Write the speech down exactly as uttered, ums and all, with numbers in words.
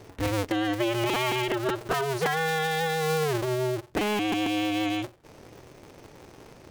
punto dell'erba pausante.